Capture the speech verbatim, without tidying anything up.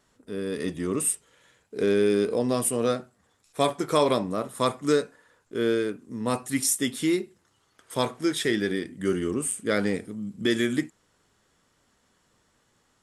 e, ediyoruz. E, ondan sonra farklı kavramlar, farklı e, Matrix'teki farklı şeyleri görüyoruz. Yani belirli